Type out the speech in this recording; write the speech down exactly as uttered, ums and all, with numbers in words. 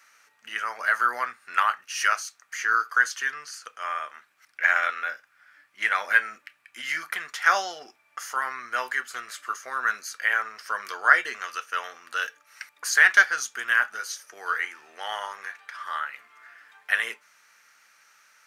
you know, everyone, not just pure Christians, um, and, you know, and you can tell from Mel Gibson's performance and from the writing of the film that Santa has been at this for a long time, and it,